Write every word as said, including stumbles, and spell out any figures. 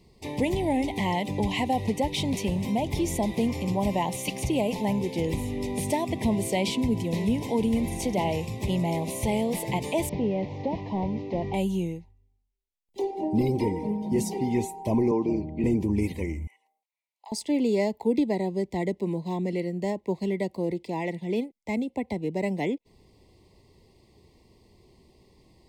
Bring your own ad or have our production team make you something in one of our sixty-eight languages. Start the conversation with your new audience today. Email sales at s b s dot com dot a u. நீங்கள் S B S தமிழோடு இணைந்துள்ளீர்கள். ஆஸ்திரேலிய குடிவரவு தடுப்பு முகாமில் இருந்த புகலிட கோரிக்கையாளர்களின் தனிப்பட்ட விவரங்கள்